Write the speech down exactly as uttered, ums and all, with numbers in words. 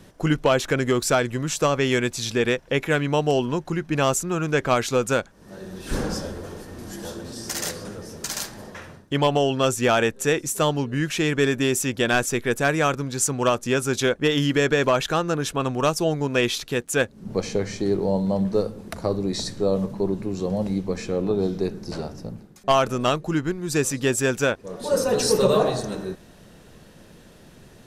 Kulüp Başkanı Göksel Gümüşdağ ve yöneticileri Ekrem İmamoğlu'nu kulüp binasının önünde karşıladı. İmamoğlu'na ziyarette İstanbul Büyükşehir Belediyesi Genel Sekreter Yardımcısı Murat Yazıcı ve İ B B Başkan Danışmanı Murat Ongun'la eşlik etti. Başakşehir o anlamda kadro istikrarını koruduğu zaman iyi başarılar elde etti zaten. Ardından kulübün müzesi gezildi. Burası açık otopark.